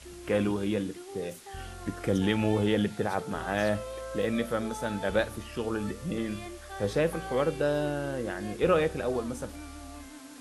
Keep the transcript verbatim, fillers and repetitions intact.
بتاكله، هي اللي بت... بتكلمه، هي اللي بتلعب معاه، لان فاهم مثلا اباء في الشغل الاتنين. فشايف الحوار ده يعني، ايه رايك الاول مثلا